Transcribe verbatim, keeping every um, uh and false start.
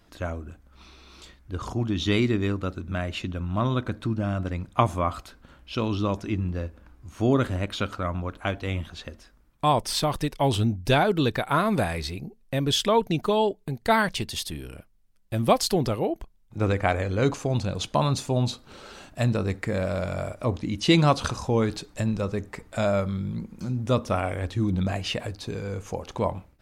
trouwde. De goede zede wil dat het meisje de mannelijke toenadering afwacht, zoals dat in de vorige hexagram wordt uiteengezet. Ad zag dit als een duidelijke aanwijzing en besloot Nicole een kaartje te sturen. En wat stond daarop? Dat ik haar heel leuk vond, heel spannend vond. En dat ik uh, ook de I Ching had gegooid. En dat, ik, um, dat daar het huwende meisje uit uh, voortkwam.